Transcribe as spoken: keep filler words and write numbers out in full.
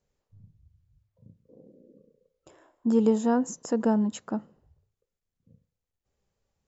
дилижанс цыганочка